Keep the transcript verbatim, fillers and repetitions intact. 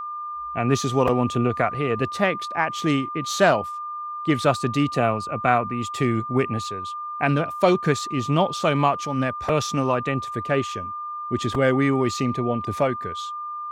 And this is what I want to look at here. The text actually itself gives us the details about these two witnesses. And the focus is not so much on their personal identification, which is where we always seem to want to focus.